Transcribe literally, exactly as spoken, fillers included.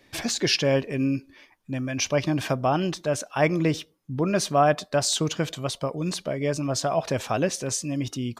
festgestellt in, in dem entsprechenden Verband, dass eigentlich bundesweit das zutrifft, was bei uns bei Gelsenwasser auch der Fall ist, dass nämlich die